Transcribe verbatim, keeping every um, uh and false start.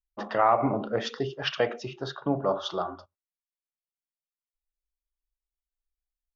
Graben und östlich erstreckt sich das Knoblauchsland.